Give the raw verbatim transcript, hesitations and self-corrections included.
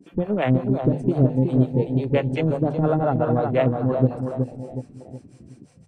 Pero and you can see that you can change the color of the